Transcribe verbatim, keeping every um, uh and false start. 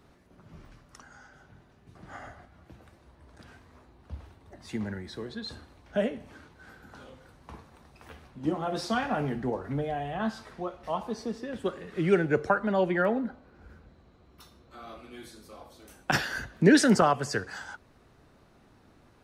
It's Human Resources. Hey, you don't have a sign on your door. May I ask what office this is? What, are you in a department of your own? Uh, I'm the nuisance officer. Nuisance officer.